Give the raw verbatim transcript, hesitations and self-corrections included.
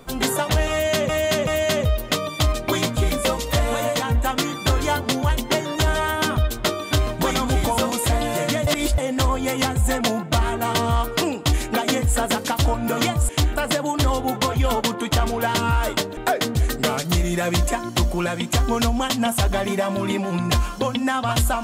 Bitya tukula bitya ngono mwana sagalira muli munda bonna basa